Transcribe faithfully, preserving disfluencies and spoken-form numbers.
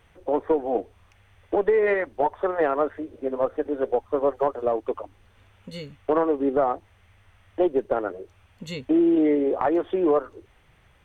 Kosovo, ਉਹਦੇ boxer ਨੇ ਆਉਣਾ ਸੀ ਯੂਨੀਵਰਸਿਟੀ ਦੇ, ਬਾਕਸਰ ਵਰ ਨਾਟ ਅਲਾਊਡ ਟੂ ਕਮ ਜੀ, ਉਹਨਾਂ ਨੂੰ ਵੀਜ਼ਾ ਨਹੀਂ ਦਿੱਤਾ ਇਹਨਾਂ ਨੇ ਜੀ। ਆਈ ਐਸ ਸੀ ਔਰ